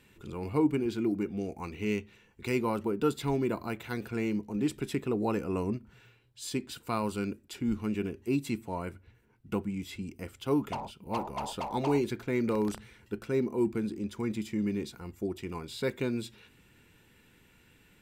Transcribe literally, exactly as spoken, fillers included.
because I'm hoping there's a little bit more on here. Okay, guys, but it does tell me that I can claim on this particular wallet alone six thousand two hundred eighty-five W T F tokens. All right, guys, so I'm waiting to claim those. The claim opens in twenty-two minutes and forty-nine seconds.